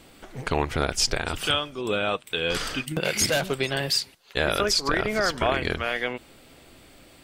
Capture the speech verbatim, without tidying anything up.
going for that staff. Jungle out there. That staff would be nice. Yeah, it's like reading our minds, Magum.